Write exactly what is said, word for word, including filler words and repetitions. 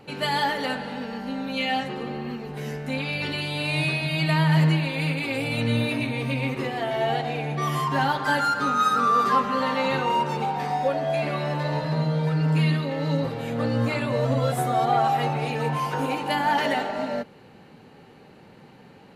إذا لم يكن ديني لا ديني داني لقد كنت قبل اليوم أنكروا أنكروا أنكروا صاحبي إذا لم